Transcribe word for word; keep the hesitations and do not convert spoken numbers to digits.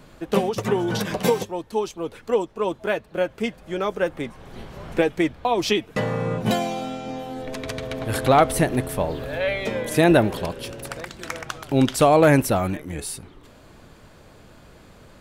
Toastbrot, Toastbrot, Toastbrot, Brot, Brot, bread, Brad Pitt, you know Brad Pitt? Brad Pitt, oh shit! Ich glaube, es hat ihnen gefallen. Sie haben ihm geklatscht. Und zahlen haben sie auch nicht müssen.